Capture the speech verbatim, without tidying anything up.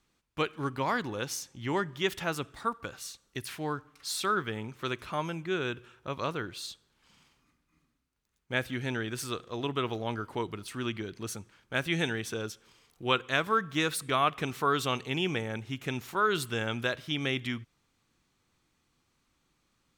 But regardless, your gift has a purpose. It's for serving for the common good of others. Matthew Henry, this is a, a little bit of a longer quote, but it's really good. Listen, Matthew Henry says, "Whatever gifts God confers on any man, he confers them that he may do